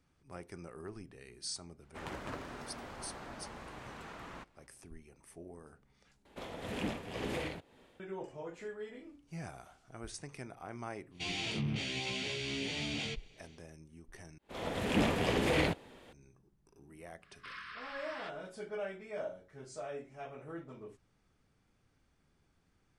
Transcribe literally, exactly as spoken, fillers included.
Like in the early days, some of the very early songs, like three and four. To do a poetry reading? Yeah, I was thinking I might read them, and then you can react to them. Oh yeah, that's a good idea, because I haven't heard them before.